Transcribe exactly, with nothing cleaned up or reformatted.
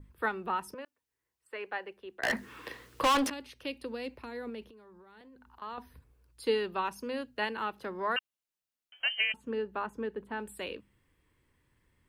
from Vosmuth, saved by the keeper. Colin Touch kicked away Pyro, making a run off to Vosmuth, then off to Roar. Vosmuth, Vosmuth attempt save.